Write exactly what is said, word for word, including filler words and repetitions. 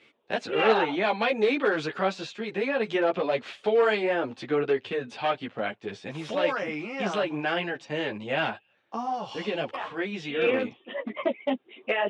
That's yeah. early. Yeah, my neighbors across the street, they got to get up at like four a.m. to go to their kids' hockey practice. And he's like he's like nine or ten. Yeah. Oh. They're getting up crazy early. Yeah,